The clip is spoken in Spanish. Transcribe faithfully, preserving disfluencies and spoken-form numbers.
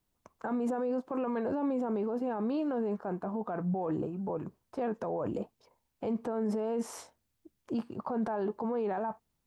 A mis amigos, por lo menos a mis amigos y a mí, nos encanta jugar voleibol, ¿cierto? Vole. Entonces, y con tal como ir a la